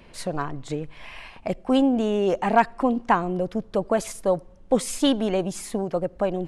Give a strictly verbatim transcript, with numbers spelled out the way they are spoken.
personaggi e quindi raccontando tutto questo possibile vissuto che poi non